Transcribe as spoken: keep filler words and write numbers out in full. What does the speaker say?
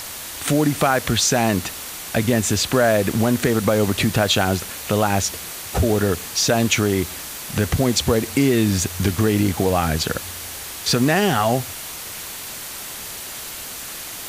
forty-five percent against the spread when favored by over two touchdowns the last quarter century. The point spread is the great equalizer. So now